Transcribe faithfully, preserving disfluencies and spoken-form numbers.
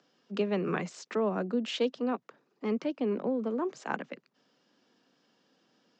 given my straw a good shaking up, and taken all the lumps out of it.